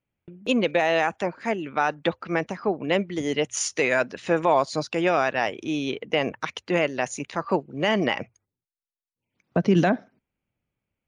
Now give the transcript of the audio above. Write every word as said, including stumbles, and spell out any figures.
innebär att den själva dokumentationen blir ett stöd för vad som ska göra i den aktuella situationen. Matilda?